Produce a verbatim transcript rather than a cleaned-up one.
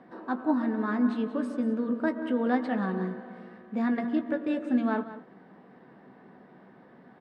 आपको हनुमान जी को सिंदूर का चोला चढ़ाना है। ध्यान रखिए प्रत्येक शनिवार